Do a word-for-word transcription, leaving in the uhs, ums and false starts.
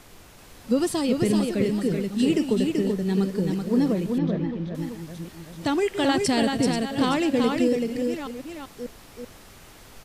விவசாய பெருமக்களுக்கு ஈடு கொடுத்து நமக்கு உணவளிக்கின்றன. தமிழ் கலாச்சாரத்தில் காளைகளுக்கு